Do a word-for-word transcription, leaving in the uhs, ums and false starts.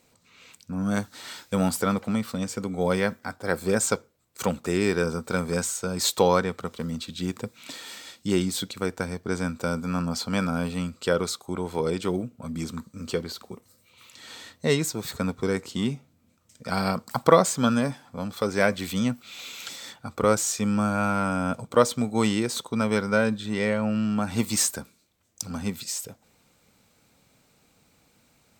não é? Demonstrando como a influência do Goya atravessa fronteiras, atravessa a história propriamente dita, e é isso que vai estar representado na nossa homenagem Chiaroscuro Void, ou Abismo em Chiaroscuro. É isso, vou ficando por aqui. A, a próxima, né? Vamos fazer a adivinha. A próxima, o próximo Goyesco, na verdade, é uma revista. Uma revista.